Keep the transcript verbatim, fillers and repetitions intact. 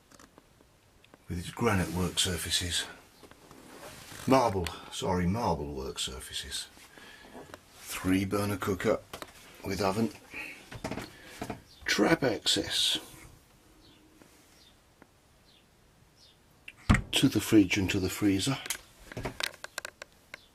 with its granite work surfaces. Marble, sorry, marble work surfaces. Three burner cooker with oven. Trap access to the fridge and to the freezer.